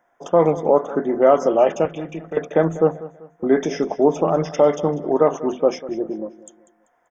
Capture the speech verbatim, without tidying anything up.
Austragungsort für diverse Leichtathletik-Wettkämpfe, politische Großveranstaltungen oder Fußballspiele genutzt.